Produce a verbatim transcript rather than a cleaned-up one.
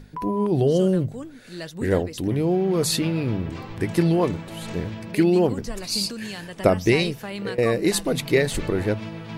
longo, já é um túnel assim de quilômetros, né? Quilômetros. Tá bem? É, esse podcast, o projeto